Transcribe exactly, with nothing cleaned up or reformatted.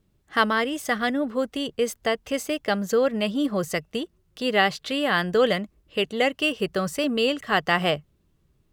हमारी सहानुभूति इस तथ्य से कमज़ोर नहीं हो सकती कि राष्ट्रीय आंदोलन हिटलर के हितों से मेल खाता है।